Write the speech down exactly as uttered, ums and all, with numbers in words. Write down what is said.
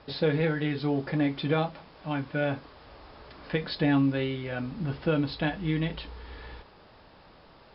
So here it is all connected up. I've uh, fixed down the, um, the thermostat unit.